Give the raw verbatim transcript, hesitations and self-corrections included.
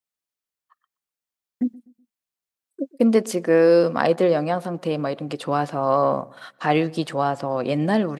근데 지금 아이들 영양 상태 막 이런 게 좋아서 발육이 좋아서 옛날 우리